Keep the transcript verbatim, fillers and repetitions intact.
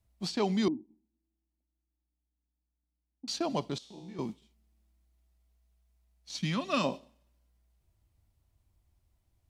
Você é humilde? Você é uma pessoa humilde? Sim ou não?